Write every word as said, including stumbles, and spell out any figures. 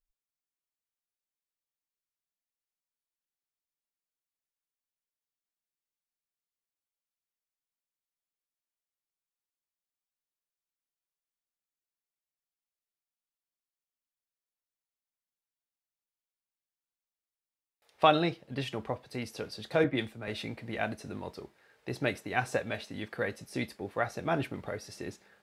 Finally, additional properties such as COBie information can be added to the model. This makes the asset mesh that you've created suitable for asset management processes,